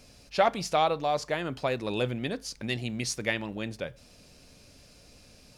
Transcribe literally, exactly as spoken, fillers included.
Sharpie started last game and played eleven minutes, and then he missed the game on Wednesday.